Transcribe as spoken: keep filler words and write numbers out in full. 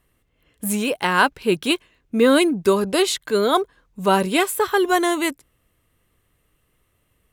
ز یہ ایپ ہیکہ میٲنۍ دۄہ دش کٲم واریاہ سہل بنٲوتھ۔